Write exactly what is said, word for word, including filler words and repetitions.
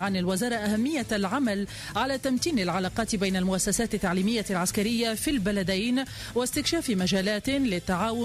عن الوزارة أهمية العمل على تمتين العلاقات بين المؤسسات التعليمية العسكرية في البلدين واستكشاف مجالات للتعاون